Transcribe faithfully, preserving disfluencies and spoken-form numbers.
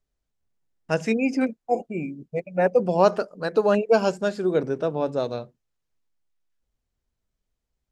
हंसी नहीं छूटी आपकी। मैं मैं तो बहुत मैं तो वहीं पे हंसना शुरू कर देता बहुत ज्यादा।